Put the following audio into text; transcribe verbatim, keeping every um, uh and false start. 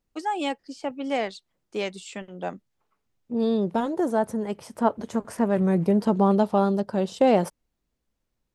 O yüzden yakışabilir diye düşündüm. Hmm, ben de zaten ekşi tatlı çok severim. Böyle gün tabağında falan da karışıyor ya.